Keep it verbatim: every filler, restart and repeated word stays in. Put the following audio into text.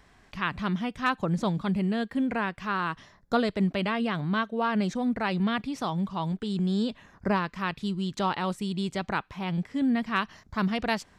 ค่ะทำให้ค่าขนส่งคอนเทนเนอร์ขึ้นราคาก็เลยเป็นไปได้อย่างมากว่าในช่วงไตรมาสที่สองของปีนี้ราคาทีวีจอ แอล ซี ดี จะปรับแพงขึ้นนะคะทำให้ประ